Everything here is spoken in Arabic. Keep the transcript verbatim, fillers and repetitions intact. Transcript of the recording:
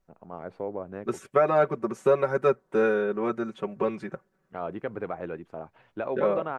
مع عصابة هناك بس وبتاع. فعلا انا كنت بستنى حتة آه، الواد الشمبانزي ده. اه دي كانت بتبقى حلوة دي بصراحة. لا وبرضه يا انا